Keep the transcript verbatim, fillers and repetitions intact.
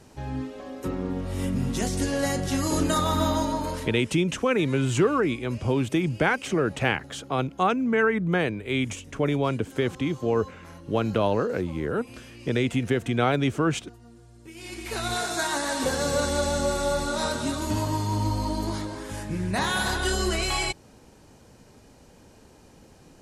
Just to let you know. In eighteen twenty, Missouri imposed a bachelor tax on unmarried men aged twenty-one to fifty for one dollar a year. In eighteen fifty-nine, the first Because I love you. Now